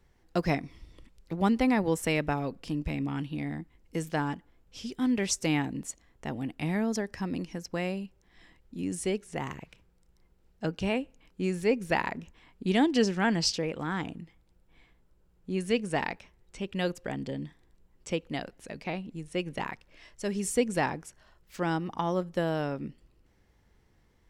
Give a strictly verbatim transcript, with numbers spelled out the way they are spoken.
Okay, one thing I will say about King Paimon here is that he understands that when arrows are coming his way, you zigzag. Okay? You zigzag. You don't just run a straight line. You zigzag. Take notes, Brendan. Take notes, okay? You zigzag. So he zigzags from all of the